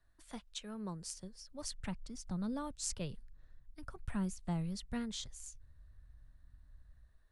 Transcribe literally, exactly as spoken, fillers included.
Manufacture of monsters was practiced on a large scale and comprised various branches.